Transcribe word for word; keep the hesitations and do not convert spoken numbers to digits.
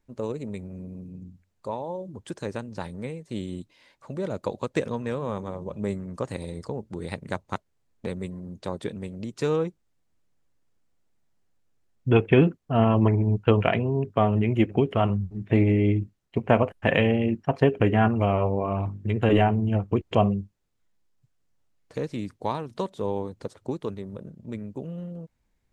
tới thì mình có một chút thời gian rảnh ấy, thì không biết là cậu có tiện không, nếu mà, mà bọn mình có thể có một buổi hẹn gặp mặt để mình trò chuyện, mình đi chơi. Được chứ, à, mình thường rảnh vào những dịp cuối tuần thì chúng ta có thể sắp xếp thời gian vào à, những thời gian như là cuối tuần. Thế thì quá là tốt rồi, thật cuối tuần thì vẫn mình cũng